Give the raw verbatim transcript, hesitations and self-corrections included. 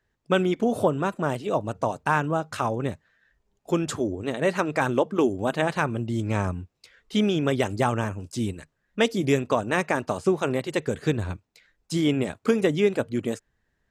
มันมีผู้คนมากมายที่ออกมาต่อต้านว่าเขาเนี่ยคุณฉูเนี่ยได้ทำการลบหลู่วัฒนธรรมมันดีงามที่มีมาอย่างยาวนานของจีนน่ะไม่กี่เดือนก่อนหน้าการต่อสู้ครั้งนี้ที่จะเกิดขึ้นนะครับจีนเนี่ยเพิ่งจะยื่นกับยูเนส